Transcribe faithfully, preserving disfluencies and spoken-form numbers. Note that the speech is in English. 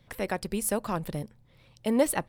They got to be so confident. In this episode,